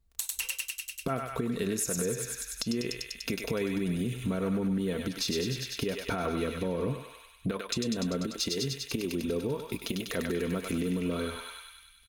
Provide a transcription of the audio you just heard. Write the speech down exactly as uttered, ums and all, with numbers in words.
Pak Queen Elizabeth tye ki kwai winyi maromo mia abicel ki apar wi aboro, dok tye namba abicel ki i wi lobo i kin kabedo ma kilimo loyo.